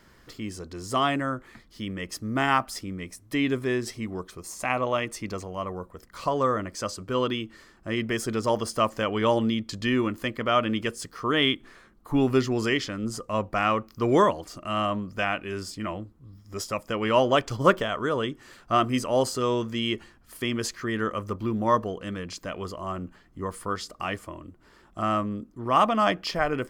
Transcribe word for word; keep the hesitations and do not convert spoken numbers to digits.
He's a designer. He makes maps. He makes data viz. He works with satellites. He does a lot of work with color and accessibility. Uh, he basically does all the stuff that we all need to do and think about, and he gets to create cool visualizations about the world. Um, that is, you know, the stuff that we all like to look at, really. Um, he's also the famous creator of the blue marble image that was on your first iPhone. Um, Rob and I chatted a